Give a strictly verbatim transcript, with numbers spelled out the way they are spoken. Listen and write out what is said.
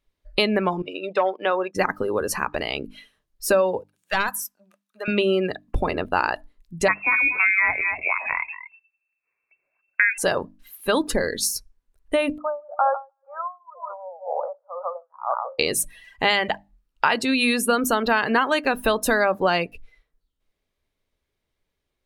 in the moment. You don't know exactly what is happening. So that's the main point of that. So filters, they play a huge role in posting, and I do use them sometimes. Not like a filter of like